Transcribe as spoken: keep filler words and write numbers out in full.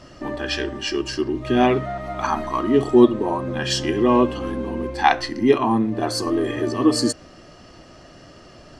منتشر میشد شروع کرد و همکاری خود با آن نشریه را تا هنگام تعطیلی آن در سال هزار و سیصد